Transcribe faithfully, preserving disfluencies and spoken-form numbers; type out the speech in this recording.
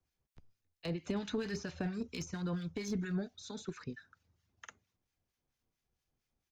Elle était entourée de sa famille et s'est endormie paisiblement, sans souffrir.